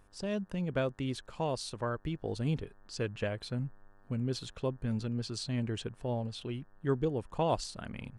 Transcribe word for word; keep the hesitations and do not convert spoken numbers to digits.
"Sad thing about these costs of our peoples, ain't it?" said Jackson, when Missus Clubpins and Missus Sanders had fallen asleep. "Your bill of costs, I mean."